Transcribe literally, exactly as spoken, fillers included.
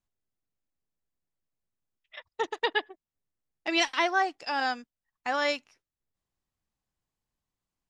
I mean, I like um I like